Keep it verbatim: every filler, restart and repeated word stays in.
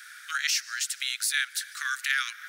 Issuers to be exempt, carved out.